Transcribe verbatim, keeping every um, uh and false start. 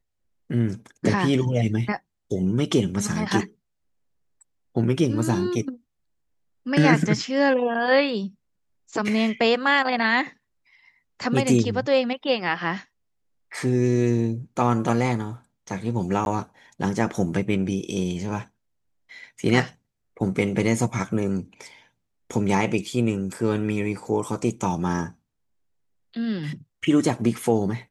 อืมแต่ค่ะพี่รู้อะไรไหมแล้วผมไม่เก่งภายังไงคะษาอังกฤษผมไม่เก่งอืภาษาอังกฤษ มไม่อยากจะ เชื่อเลยสำเนียงเป๊ะมากเลยนะทำไมถึงไม่จริง คิดว่าตัวเองไม่เก่งอะคะคือตอนตอนแรกเนาะจากที่ผมเล่าอะหลังจากผมไปเป็น บี เอ ใช่ป่ะทีเนี้ยค่ะผมเป็นไปได้สักพักหนึ่งผมย้ายไปอีกที่หนึ่งคือมันมีรีคูดเขาติดต่อมาอืมพี่รู้จัก Big Four ไหม